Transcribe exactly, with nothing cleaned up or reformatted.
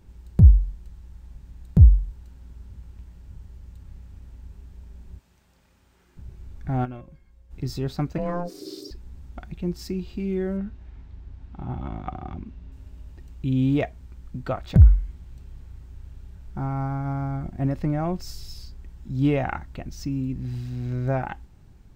Uh, no. Is there something else I can see here? Um, yeah, gotcha. Uh, anything else? Yeah, I can see that.